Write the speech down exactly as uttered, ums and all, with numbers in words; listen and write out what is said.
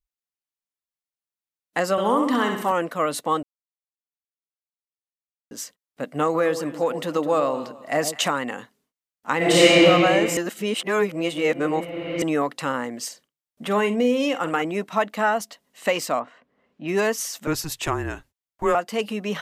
As a long-time foreign correspondent, but nowhere as important to the world as China. I'm Jane Roberts of the Fish-Nuri Museum of the New York Times. Join me on my new podcast, Face Off, U S versus China, where I'll take you behind